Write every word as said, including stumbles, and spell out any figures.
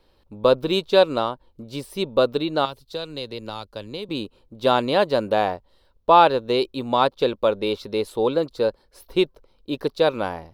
बद्री झरना, जिसी बद्रीनाथ झरने दे नांऽ कन्नै बी जानेआ जंदा ऐ, भारत दे हिमाचल प्रदेश दे सोलन च स्थित इक झरना ऐ।